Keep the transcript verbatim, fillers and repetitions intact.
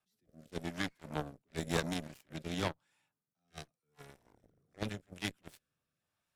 Vous avez vu que mon collègue et ami, M. Le Drian, a euh, rendu public le